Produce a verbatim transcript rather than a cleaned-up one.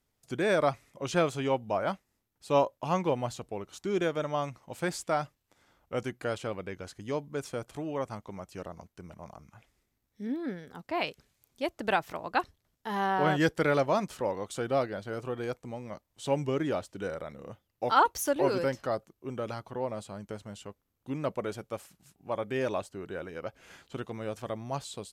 studera och själv så jobbar jag. Så han går massa på olika studieevenemang och fester. Och jag tycker själv att det är ganska jobbigt för jag tror att han kommer att göra någonting med någon annan. Mm, okej. Okay. Jättebra fråga. Uh... Och en jätterelevant fråga också i dagen. Så jag tror det är jättemånga som börjar studera nu. Och, Absolut. Och vi tänker att under den här corona så har inte ens människor kunnat på det sättet vara del av studielivet. Så det kommer ju att vara massor